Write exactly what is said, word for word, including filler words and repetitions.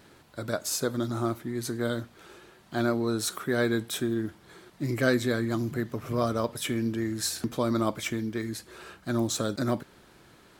about seven and a half years ago, and it was created to engage our young people, provide opportunities, employment opportunities, and also an opportunity